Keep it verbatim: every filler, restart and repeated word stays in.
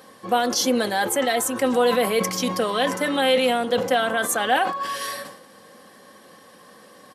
բան չի մնացել, այսինքն որևէ հետք չի թողել, թե մահերի հանդեպ, թե առհասարակ։